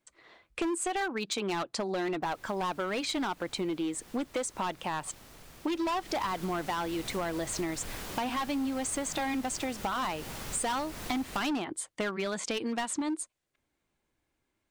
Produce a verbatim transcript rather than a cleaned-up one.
Consider reaching out to learn about collaboration opportunities with this podcast. We'd love to add more value to our listeners by having you assist our investors buy, sell, and finance their real estate investments.